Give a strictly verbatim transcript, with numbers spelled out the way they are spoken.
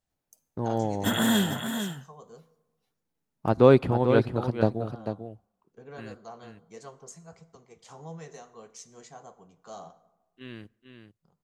나중에 어. 하나씩 하거든. 아, 너의 경험이라 아, 너의 생각한다고? 생각한다고? 왜 그러냐면 음, 나는 음. 예전부터 생각했던 게 경험에 대한 걸 중요시하다 보니까 음, 음.